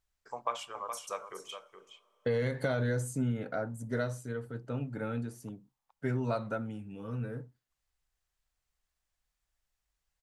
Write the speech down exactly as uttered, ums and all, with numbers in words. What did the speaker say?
Compartilhou no WhatsApp hoje. É, cara, e assim, a desgraceira foi tão grande, assim, pelo lado da minha irmã, né?